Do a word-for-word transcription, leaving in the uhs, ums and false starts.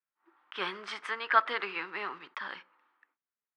現実に勝てる夢を見たい。